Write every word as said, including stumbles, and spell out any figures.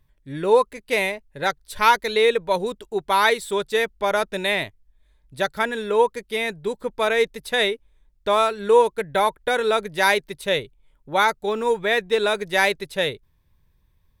लोककेँ रक्षाक लेल बहुत उपाय सोचय पड़त ने। जखन लोककेँ दुःख पड़ैत छै तऽ लोक डॉक्टर लग जाइत छै वा कोनो वैद्य लग जाइत छै।